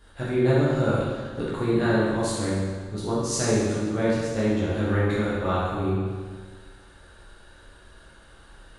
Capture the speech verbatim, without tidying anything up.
Have you never heard that Queen Anne of Austria was once saved from the greatest danger ever incurred by a queen?